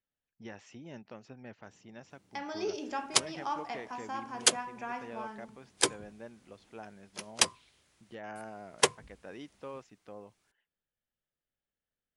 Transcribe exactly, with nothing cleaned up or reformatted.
Y así, entonces me fascina esa Emily cultura. is dropping Un me off ejemplo at que, que Pasar vi muy así, Panjang muy Drive detallado acá, one. pues te venden los flanes, ¿no? Ya empaquetaditos y todo.